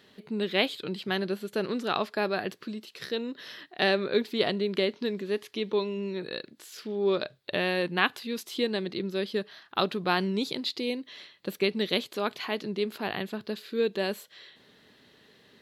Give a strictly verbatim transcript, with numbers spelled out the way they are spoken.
Recht, und ich meine, das ist dann unsere Aufgabe als Politikerin, ähm, irgendwie an den geltenden Gesetzgebungen äh, zu äh, nachzujustieren, damit eben solche Autobahnen nicht entstehen. Das geltende Recht sorgt halt in dem Fall einfach dafür, dass